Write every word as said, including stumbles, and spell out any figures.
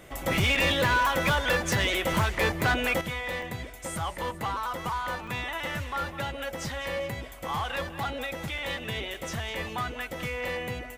भीड़ लागल छै भगतन के सब बाबा में मगन छै, अर्पण केने छै मन के।